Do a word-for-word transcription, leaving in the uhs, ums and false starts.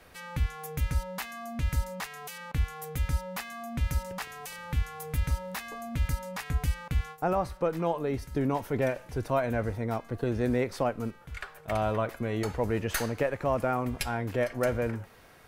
And last but not least, do not forget to tighten everything up, because in the excitement, uh, like me, you'll probably just want to get the car down and get revving.